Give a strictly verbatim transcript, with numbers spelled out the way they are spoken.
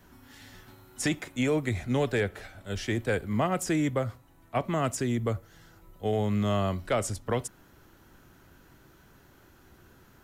Cik ilgi notiek šī te mācība, apmācība un uh, kāds tas process?